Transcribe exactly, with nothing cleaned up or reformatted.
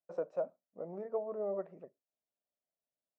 बस अच्छा, रणवीर कपूर भी मेरे को ठीक लगता